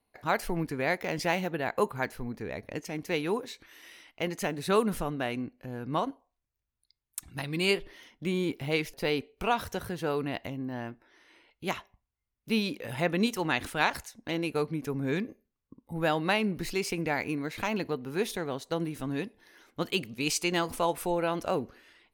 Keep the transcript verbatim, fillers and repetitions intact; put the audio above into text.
hard voor moeten werken. En zij hebben daar ook hard voor moeten werken. Het zijn twee jongens. En het zijn de zonen van mijn uh, man. Mijn meneer, die heeft twee prachtige zonen. En uh, ja, die hebben niet om mij gevraagd. En ik ook niet om hun. Hoewel mijn beslissing daarin waarschijnlijk wat bewuster was dan die van hun. Want ik wist in elk geval op voorhand, oh,